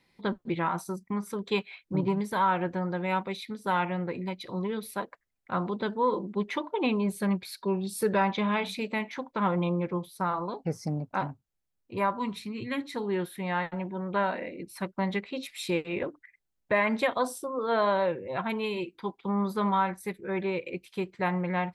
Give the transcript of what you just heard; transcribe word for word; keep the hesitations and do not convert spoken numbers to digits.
da bir rahatsızlık. Nasıl ki Hı hı. midemiz ağrıdığında veya başımız ağrındığında ilaç alıyorsak, ya bu da bu bu çok önemli, insanın psikolojisi bence her şeyden çok daha önemli, ruh sağlığı. Kesinlikle. Ya, ya bunun için ilaç alıyorsun, yani bunda e, saklanacak hiçbir şey yok. Bence asıl e, hani toplumumuzda maalesef öyle etiketlenmeler